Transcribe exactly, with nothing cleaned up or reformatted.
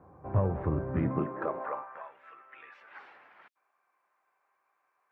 Powerful people come from